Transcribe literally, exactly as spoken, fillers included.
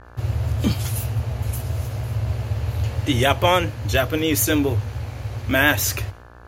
The Yappon Japanese symbol mask.